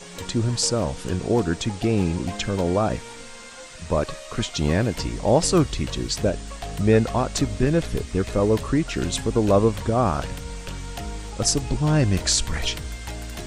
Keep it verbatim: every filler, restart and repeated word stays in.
to himself in order to gain eternal life. But Christianity also teaches that men ought to benefit their fellow creatures for the love of God. A sublime expression.